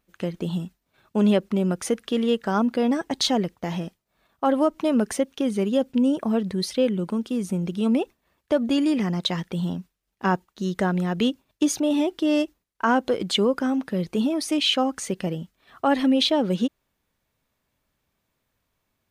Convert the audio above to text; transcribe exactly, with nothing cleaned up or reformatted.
کرتے ہیں۔ انہیں اپنے مقصد کے لیے کام کرنا اچھا لگتا ہے اور وہ اپنے مقصد کے ذریعے اپنی اور دوسرے لوگوں کی زندگیوں میں تبدیلی لانا چاہتے ہیں۔ آپ کی کامیابی اس میں ہے کہ آپ جو کام کرتے ہیں اسے شوق سے کریں اور ہمیشہ وہی